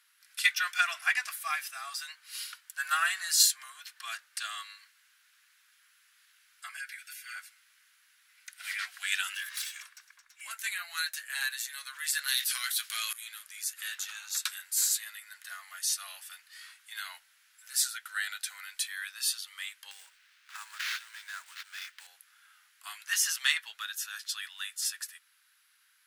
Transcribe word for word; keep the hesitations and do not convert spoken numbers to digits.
Kick drum pedal, I got the five thousand. The nine is smooth, but um, I'm happy with the five. And I got a weight on there too. One thing I wanted to add is, you know, the reason I talked about, you know, these edges and sanding them down myself, and, you know, this is a Granatone interior, this is maple, I'm assuming that was maple. Um, this is maple, but it's actually late sixties.